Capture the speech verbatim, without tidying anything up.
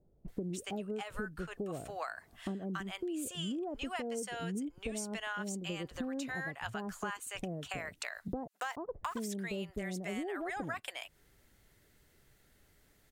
than you ever could before. On N B C, new episodes, new spin-offs, and the return of a classic character. But off-screen, there's been a real reckoning.